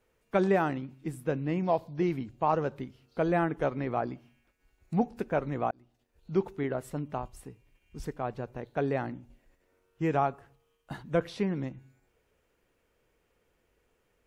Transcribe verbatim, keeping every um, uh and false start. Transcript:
Kalyani is the name of देवी पार्वती, कल्याण करने वाली, मुक्त करने वाली, दुख पीड़ा संताप से, उसे कहा जाता है कल्याणी। ये राग दक्षिण में